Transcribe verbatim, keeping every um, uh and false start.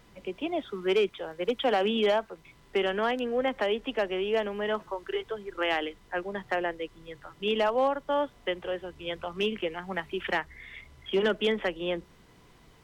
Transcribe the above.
que tiene sus derechos, el derecho a la vida, pero no hay ninguna estadística que diga números concretos y reales. Algunas te hablan de quinientos mil abortos, dentro de esos quinientos mil, que no es una cifra, si uno piensa quinientos